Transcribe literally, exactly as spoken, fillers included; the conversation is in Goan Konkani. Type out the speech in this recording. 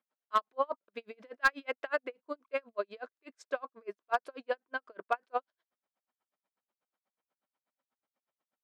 आपोआप विविधताय येता देखून ते वैयक्तीक स्टॉक वेंचपाचो यत्न करपाचो